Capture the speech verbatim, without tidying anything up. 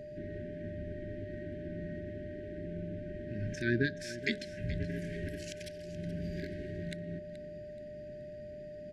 So that's it.